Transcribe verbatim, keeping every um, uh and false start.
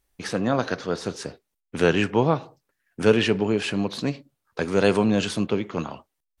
nech sa neláka tvoje srdce. Veríš Boha? Veríš, že Boh je všemocný? Tak veraj vo mňa, že som to vykonal.